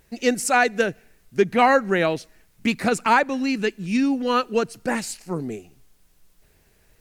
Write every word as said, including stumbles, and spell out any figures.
inside the, the guardrails because I believe that you want what's best for me.